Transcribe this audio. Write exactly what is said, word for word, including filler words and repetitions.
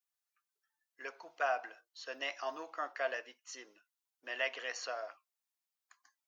Le coupable, ce n'est en aucun cas la victime, mais l'agresseur.